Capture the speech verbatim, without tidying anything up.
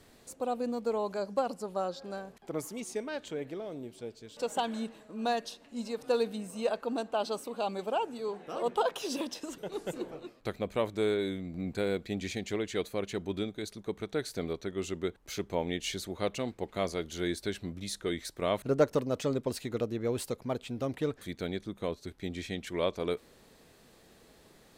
Sprawy na drogach, bardzo ważne. Transmisje meczu, Jagiellonii przecież. Czasami mecz idzie w telewizji, a komentarza słuchamy w radiu. Tak? O takie rzeczy są. Tak naprawdę te pięćdziesięciolecie otwarcia budynku jest tylko pretekstem do tego, żeby przypomnieć się słuchaczom, pokazać, że jesteśmy blisko ich spraw. Redaktor naczelny Polskiego Radia Białystok Marcin Domkiel. I to nie tylko od tych pięćdziesięciu lat, ale